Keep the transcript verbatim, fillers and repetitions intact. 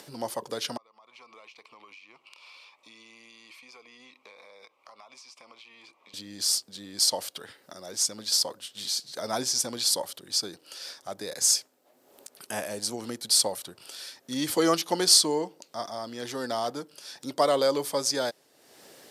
numa faculdade chamada Mário de Andrade Tecnologia, e fiz ali é, análise de sistema de, de, de software, análise de sistema de, so, de, análise de sistema de software, isso aí, A D S, é, é, desenvolvimento de software. E foi onde começou a, a minha jornada. Em paralelo, eu fazia